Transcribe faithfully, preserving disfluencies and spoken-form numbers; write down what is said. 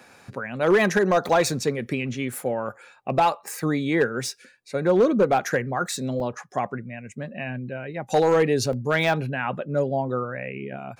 brand. I ran trademark licensing at P and G for about three years. So I know a little bit about trademarks and intellectual property management. And uh, yeah, Polaroid is a brand now, but no longer a uh,